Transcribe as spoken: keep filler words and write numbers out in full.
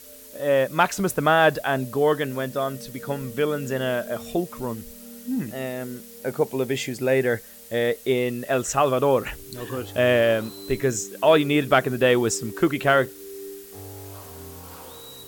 uh, Maximus the Mad and Gorgon went on to become villains in a, a Hulk run. Hmm. Um, a couple of issues later uh, in El Salvador. No good. Um, because all you needed back in the day was some kooky character.